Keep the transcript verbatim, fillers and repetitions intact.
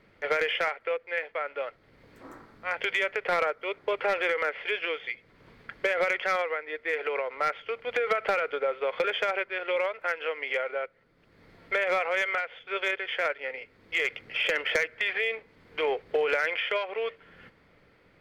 محور شهداد نهبندان، محدودیت تردد با تغییر مسیر جزئی. محور کمربندی دهلوران مسدود بوده و تردد از داخل شهر دهلوران انجام می‌گردد. محورهای مسدود غیر شهریانی: یک شمشک دیزین، دو اولنگ شاهرود،